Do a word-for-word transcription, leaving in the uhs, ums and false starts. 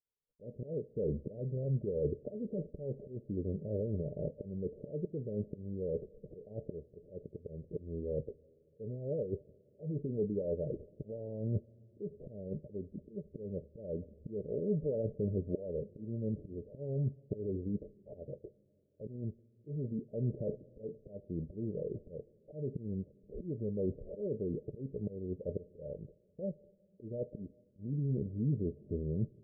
That's right, so goddamn good. Architect Paul Casey is in L A now, and in the tragic events in New York, or after the tragic events in New York, in L A, everything will be alright. Wrong. This time, a ridiculous gang of thugs steals old Bronson his wallet, leading him to his home where they wreak havoc. I mean, this is the uncut Fright Factory Blu-ray, so havoc means two of the most horribly raped murders ever filmed. Plus, we got the meeting Jesus scene,